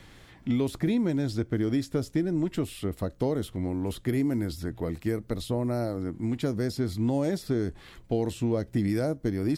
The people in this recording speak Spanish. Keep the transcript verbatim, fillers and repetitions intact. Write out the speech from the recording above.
Los crímenes de periodistas tienen muchos eh, factores, como los crímenes de cualquier persona. Muchas veces no es eh, por su actividad periodística.